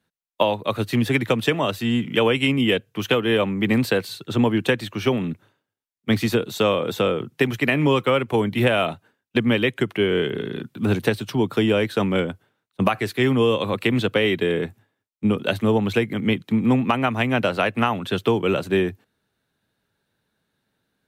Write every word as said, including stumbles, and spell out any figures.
Og, og så kan de komme til mig og sige, jeg var ikke enig i, at du skrev det om min indsats, og så må vi jo tage diskussionen. Man kan sige, så, så, så det er måske en anden måde at gøre det på, end de her lidt mere letkøbte hvad hedder det, tastaturkrigere, ikke, som, øh, som bare kan skrive noget og, og gemme sig bag et, øh, no, altså noget, hvor man slet ikke... Med, nogle, mange af dem har ikke engang deres eget navn til at stå, vel? Altså det...